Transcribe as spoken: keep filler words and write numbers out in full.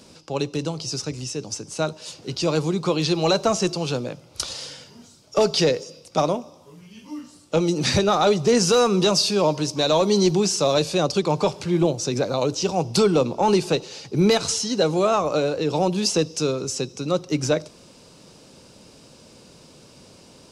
pour les pédants qui se seraient glissés dans cette salle et qui auraient voulu corriger mon latin, sait-on jamais. Ok, pardon ? Omni... non, ah oui, des hommes, bien sûr, en plus. Mais alors, omnibus, ça aurait fait un truc encore plus long, c'est exact. Alors, le tyran de l'homme, en effet. Merci d'avoir euh, rendu cette, euh, cette note exacte.